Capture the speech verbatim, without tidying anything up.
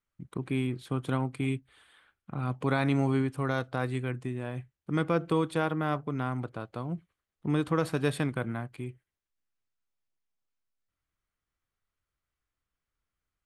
क्योंकि सोच रहा हूँ कि आ, पुरानी मूवी भी थोड़ा ताजी कर दी जाए। तो मेरे पास दो चार मैं आपको नाम बताता हूँ, तो मुझे थोड़ा सजेशन करना है कि।